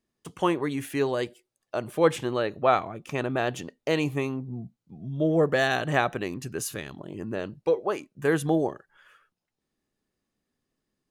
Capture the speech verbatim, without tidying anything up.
the point where you feel like, unfortunately, like, wow, I can't imagine anything more bad happening to this family. And then, but wait, there's more.